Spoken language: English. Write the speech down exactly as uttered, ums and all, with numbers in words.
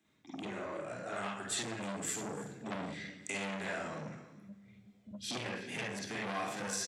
you know, an opportunity before. Mm. And um, he had, he had this big office,